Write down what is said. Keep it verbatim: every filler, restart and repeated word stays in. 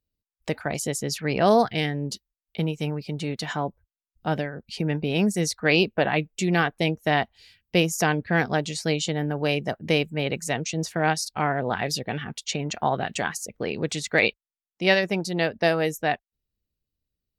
the crisis is real and anything we can do to help other human beings is great. But I do not think that based on current legislation and the way that they've made exemptions for us, our lives are going to have to change all that drastically, which is great. The other thing to note, though, is that